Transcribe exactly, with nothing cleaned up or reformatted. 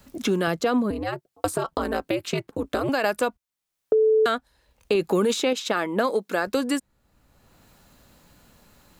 जूनाच्या म्हयन्यांत असो अनपेक्षीत उटंगराचो एकुणशे श्याण्णव उपरांतूच दिस